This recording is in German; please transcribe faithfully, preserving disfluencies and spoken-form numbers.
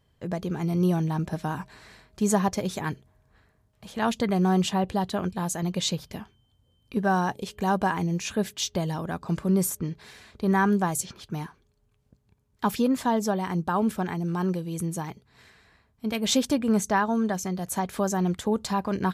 über dem eine Neonlampe war. Diese hatte ich an. Ich lauschte der neuen Schallplatte und las eine Geschichte. Über, ich glaube, einen Schriftsteller oder Komponisten. Den Namen weiß ich nicht mehr. Auf jeden Fall soll er ein Baum von einem Mann gewesen sein. In der Geschichte ging es darum, dass in der Zeit vor seinem Tod Tag und Nacht